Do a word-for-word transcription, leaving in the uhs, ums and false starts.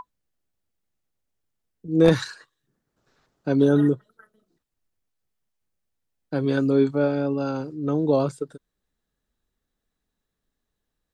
Né? A minha, no- a minha noiva, ela não gosta